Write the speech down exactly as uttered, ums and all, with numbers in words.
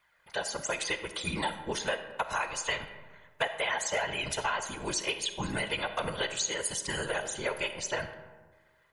der som for eksempel Kina, Rusland og Pakistan, hvad deres særlige interesse i U S A's udmeldinger om en reduceret tilstedeværelse i Afghanistan.